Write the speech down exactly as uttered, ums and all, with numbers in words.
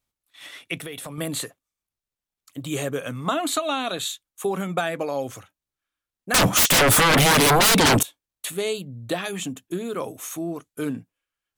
Ik weet van mensen die hebben een maandsalaris voor hun Bijbel over. Nou, stel voor hier in Nederland tweeduizend euro voor een